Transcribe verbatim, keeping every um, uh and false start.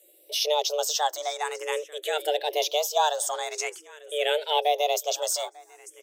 Çin'e açılması şartıyla ilan edilen iki haftalık ateşkes yarın sona erecek. İran A B D restleşmesi.